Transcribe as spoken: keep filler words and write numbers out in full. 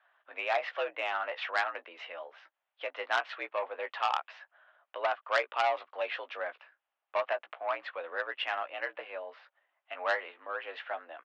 When the ice flowed down, it surrounded these hills, yet did not sweep over their tops, but left great piles of glacial drift, both at the points where the river channel entered the hills and where it emerges from them.